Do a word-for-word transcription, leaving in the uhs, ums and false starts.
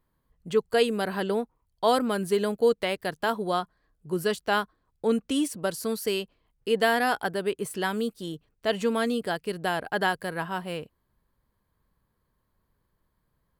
جو کئی مرحلوں اور منزلوں کو طے کرتا ہوا گذشتہ انتیس برسوں سے ادارہ ادب اسلامی کی ترجمانی کا کردار ادا کر رہا ہے ۔